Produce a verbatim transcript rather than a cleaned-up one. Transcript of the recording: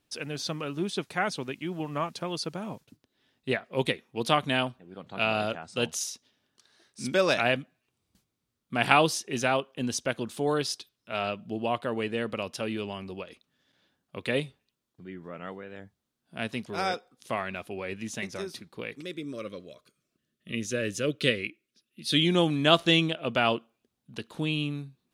and there's some elusive castle that you will not tell us about. Yeah, okay. We'll talk now. Yeah, we don't talk about uh, the castle. Let's spill it. I, my house is out in the Speckled Forest. Uh, we'll walk our way there, but I'll tell you along the way. Okay? Can we run our way there? I think we're uh, far enough away. These things aren't too quick. Maybe more of a walk. And he says, okay, so you know nothing about the Queen,